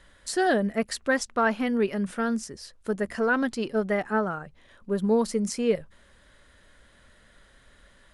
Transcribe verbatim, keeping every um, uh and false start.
Concern expressed by Henry and Francis for the calamity of their ally was more sincere.